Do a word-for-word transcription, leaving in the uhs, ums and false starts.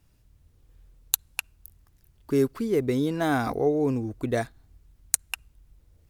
Kwaku yɛ banyin a wɔwoo no wɔ kuda.